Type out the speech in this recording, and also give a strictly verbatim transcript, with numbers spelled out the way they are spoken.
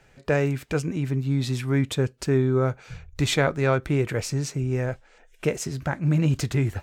Dave doesn't even use his router to uh, dish out the I P addresses. He uh, gets his Mac Mini to do that.